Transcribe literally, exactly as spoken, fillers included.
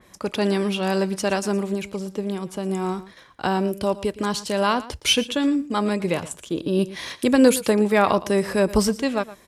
zaskoczeniem, że Lewica Razem również pozytywnie ocenia um, to piętnaście lat, przy czym mamy gwiazdki. I nie będę już tutaj mówiła o tych pozytywach